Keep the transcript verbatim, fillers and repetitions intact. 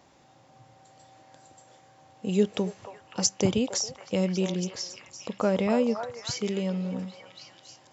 ютуб астерикс и обеликс покоряют вселенную